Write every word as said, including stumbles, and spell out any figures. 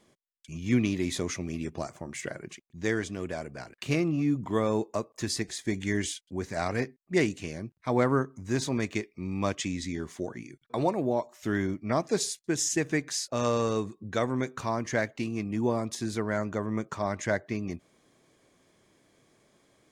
you need a social media platform strategy. There is no doubt about it. Can you grow up to six figures without it? Yeah, you can. However, this will make it much easier for you. I want to walk through not the specifics of government contracting and nuances around government contracting and